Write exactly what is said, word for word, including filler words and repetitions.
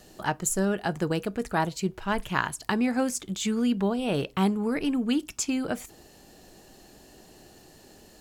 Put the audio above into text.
episode of the Wake Up with Gratitude podcast. I'm your host, Julie Boyer, and we're in week two of